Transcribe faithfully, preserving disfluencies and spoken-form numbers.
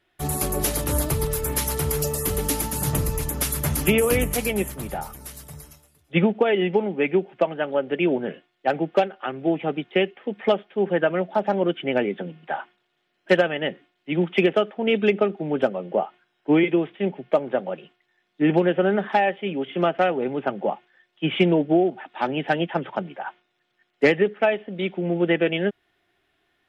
비오에이 세계뉴스입니다. 미국과 일본 외교 국방장관들이 오늘 양국 간 안보협의체 투 플러스 투 회담을 화상으로 진행할 예정입니다. 회담에는 미국 측에서 토니 블링컨 국무장관과 로이드 오스틴 국방장관이, 일본에서는 하야시 요시마사 외무상과 기시노부 방위상이 참석합니다. 네드 프라이스 미 국무부 대변인은